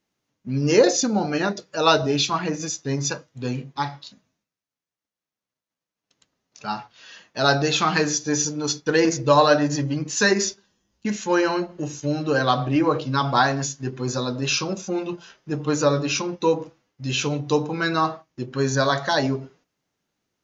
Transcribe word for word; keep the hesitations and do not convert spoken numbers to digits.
Nesse momento, ela deixa uma resistência bem aqui. Tá? Ela deixa uma resistência nos três dólares e vinte e seis, que foi onde o fundo, ela abriu aqui na Binance, depois ela deixou um fundo, depois ela deixou um topo, deixou um topo menor, depois ela caiu